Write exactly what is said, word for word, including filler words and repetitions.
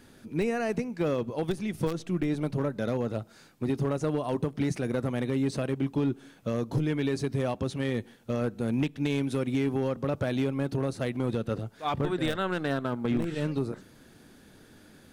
नहीं यार, I think obviously first two days में थोड़ा डरा हुआ था, मुझे थोड़ा सा वो आउट ऑफ प्लेस लग रहा था। मैंने कहा ये सारे बिल्कुल uh, घुले मिले से थे आपस में, निक uh, नेम्स और ये वो, और बड़ा पहली और मैं थोड़ा साइड में हो जाता था। आपको भी दिया ना हमने नया नाम भाई? नहीं, रहने दो सर।